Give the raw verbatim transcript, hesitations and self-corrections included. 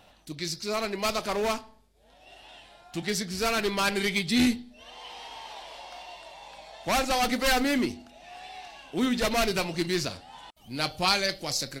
Tukisikizana ni Martha Karua? Tukisikizana ni Manirigiji? Kwanza wakipea mimi, huyu jamaa nitamkimbiza. Na pale kwa sekretari